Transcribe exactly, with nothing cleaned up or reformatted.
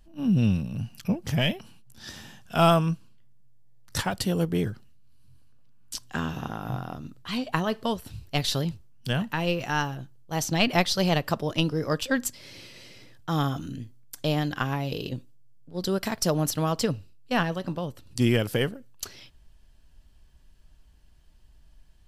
Hmm. Okay. Um, cocktail or beer? Um, I, I like both, actually. Yeah. I uh, last night actually had a couple Angry Orchards. Um, and I will do a cocktail once in a while too. Yeah, I like them both. Do you got a favorite?